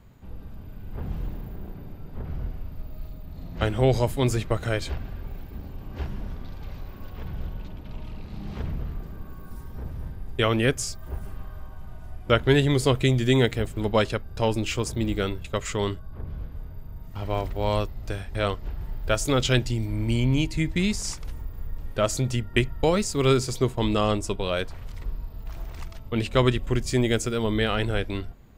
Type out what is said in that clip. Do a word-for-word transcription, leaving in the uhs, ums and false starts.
Ein Hoch auf Unsichtbarkeit. Ja, und jetzt? Sag mir nicht, ich muss noch gegen die Dinger kämpfen. Wobei, ich habe tausend Schuss Minigun. Ich glaube schon. Aber what the hell? Das sind anscheinend die Mini-Typis. Das sind die Big Boys. Oder ist das nur vom Nahen so bereit? Und ich glaube, die produzieren die ganze Zeit immer mehr Einheiten.